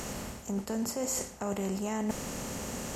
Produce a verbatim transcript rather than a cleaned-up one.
Entonces Aureliano